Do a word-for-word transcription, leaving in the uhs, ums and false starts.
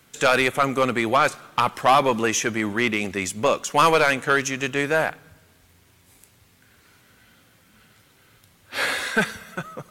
study, if I'm going to be wise, I probably should be reading these books. Why would I encourage you to do that?